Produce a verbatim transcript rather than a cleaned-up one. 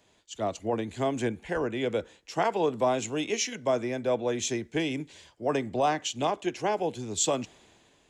Scott's warning comes in parody of a travel advisory issued by the N double A C P, warning blacks not to travel to the Sunshine